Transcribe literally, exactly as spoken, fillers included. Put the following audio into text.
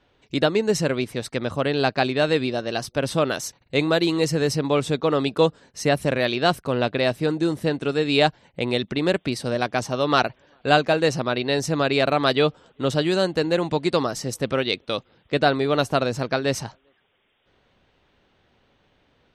y también de servicios que mejoren la calidad de vida de las personas. En Marín, ese desembolso económico se hace realidad con la creación de un centro de día en el primer piso de la Casa do Mar. La alcaldesa marinense María Ramallo nos ayuda a entender un poquito más este proyecto. ¿Qué tal? Muy buenas tardes, alcaldesa.